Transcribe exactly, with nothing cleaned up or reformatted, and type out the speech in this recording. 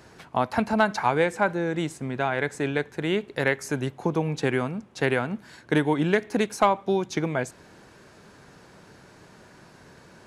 어, 탄탄한 자회사들이 있습니다. 엘엑스 일렉트릭, 엘엑스 니코동 재련, 재련 그리고 일렉트릭 사업부 지금 말씀